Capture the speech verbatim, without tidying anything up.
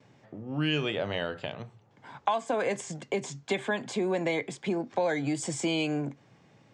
really American. Also, it's it's different, too, when there's people are used to seeing